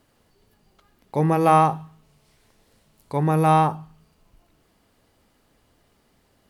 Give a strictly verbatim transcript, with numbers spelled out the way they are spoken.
Komala, komala.